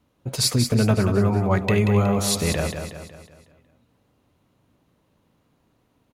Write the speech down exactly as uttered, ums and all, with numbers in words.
Went to sleep in another room while Daywell stayed up.